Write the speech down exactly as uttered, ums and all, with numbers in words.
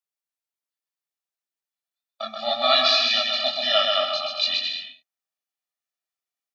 Anfonais i atodiad at ti.